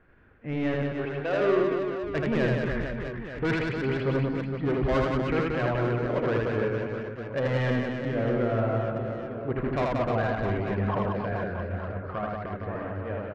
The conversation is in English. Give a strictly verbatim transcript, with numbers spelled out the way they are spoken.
And there's no, again, there's, there's some you know, parts of the church calendar that celebrate this, and, you know, uh, which we talked about last week, and Holy Saturday, Christ comes down.